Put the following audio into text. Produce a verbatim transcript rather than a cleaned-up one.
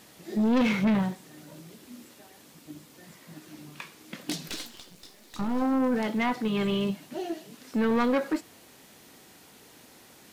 Yeah. Oh, that nap nanny. It's no longer for